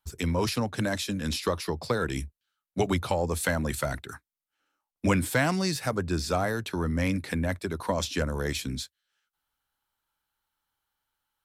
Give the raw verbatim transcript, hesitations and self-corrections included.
emotional connection, and structural clarity, what we call the family factor. When families have a desire to remain connected across generations,